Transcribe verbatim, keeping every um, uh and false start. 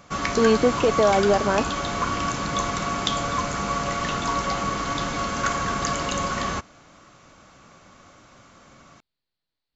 ¿Tú dices que te va a ayudar más?